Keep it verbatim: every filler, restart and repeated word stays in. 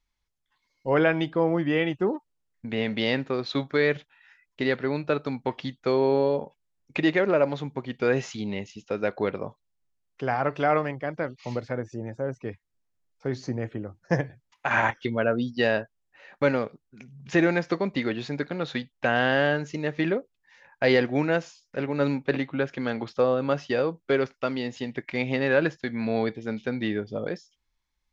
Hola Nico, muy bien. ¿Y tú? Bien, bien, todo súper. Quería preguntarte un poquito, quería que habláramos un poquito de cine, si estás de acuerdo. Claro, claro, me encanta conversar de cine. ¿Sabes qué? Soy cinéfilo. Ah, qué maravilla. Bueno, seré honesto contigo, yo siento que no soy tan cinéfilo. Hay algunas, algunas películas que me han gustado demasiado, pero también siento que en general estoy muy desentendido, ¿sabes?